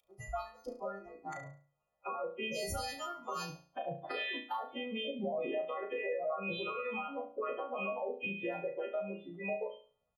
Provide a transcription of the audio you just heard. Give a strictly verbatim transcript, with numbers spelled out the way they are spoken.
Você está muito conectado. Así eso es normal. Así mismo, y aparte a nosotros los hermanos nos cuesta cuando nos auspician, te cuesta muchísimo